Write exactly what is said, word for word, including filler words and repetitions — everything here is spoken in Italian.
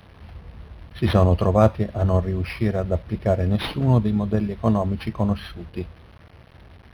Si sono trovati a non riuscire ad applicare nessuno dei modelli economici conosciuti.